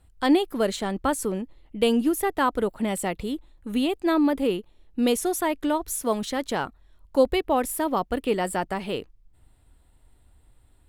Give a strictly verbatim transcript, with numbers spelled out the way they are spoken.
अनेक वर्षांपासून डेंग्यूचा ताप रोखण्यासाठी व्हिएतनाममध्ये मेसोसायक्लॉप्स वंशाच्या कोपेपॉड्सचा वापर केला जात आहे.